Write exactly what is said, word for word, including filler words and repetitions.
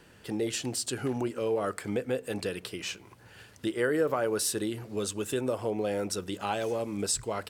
nations to whom we owe our commitment and dedication. The area of Iowa City was within the homelands of the Iowa, Meskwaki,